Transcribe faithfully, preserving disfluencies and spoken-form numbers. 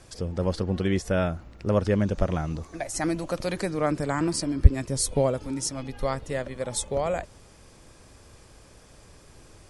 dal vostro punto di vista lavorativamente parlando? Beh, siamo educatori che durante l'anno siamo impegnati a scuola, quindi siamo abituati a vivere a scuola.